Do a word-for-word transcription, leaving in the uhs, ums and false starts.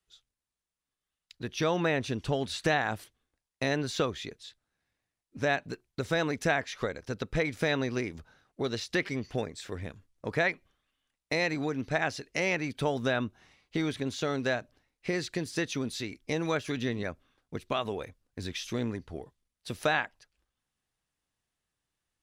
that Joe Manchin told staff and associates that the, the family tax credit, that the paid family leave were the sticking points for him, okay? And he wouldn't pass it. And he told them he was concerned that his constituency in West Virginia, which, by the way, is extremely poor. It's a fact.